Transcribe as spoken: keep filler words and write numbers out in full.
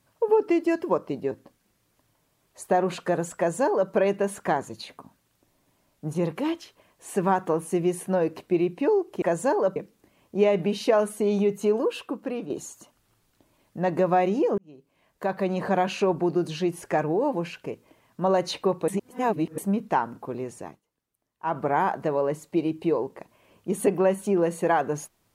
Вот идет, вот идет. Старушка рассказала про это сказочку. Дергач сватался весной к перепелке, сказала, и обещался ее телушку привезть. Наговорил ей, как они хорошо будут жить с коровушкой, молочко позявить, сметанку лизать. Обрадовалась перепелка и согласилась радостно.